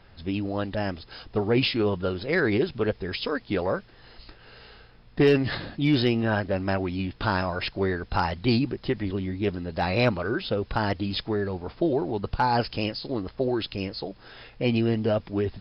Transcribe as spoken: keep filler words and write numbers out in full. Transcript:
V one times the ratio of those areas. But if they're circular, then using, uh, doesn't matter whether you use pi r squared or pi d, but typically you're given the diameter, so pi d squared over four. Well, the pi's cancel and the fours cancel, and you end up with